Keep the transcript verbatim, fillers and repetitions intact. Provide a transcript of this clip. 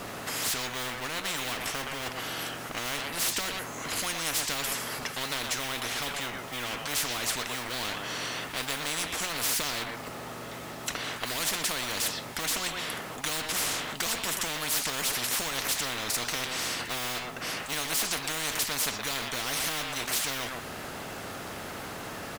silver, whatever you want, purple. Alright, just start pointing at stuff on that drawing to help you, you know, visualize what you want. And then maybe put on the side. I'm always going to tell you guys, personally, go go performance first before externals, okay? Uh, you know, this is a very expensive gun, but I have the external